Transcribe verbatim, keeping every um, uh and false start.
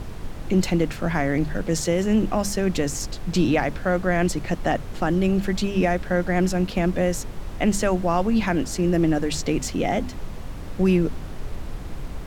intended for hiring purposes, and also just D E I programs. We cut that funding for D E I programs on campus. And so while we haven't seen them in other states yet, we